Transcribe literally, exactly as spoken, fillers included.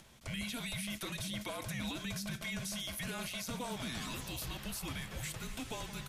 Nejžavější taneční party Lemix D P M C vyráží za vámi. Letos naposledy už tento pátek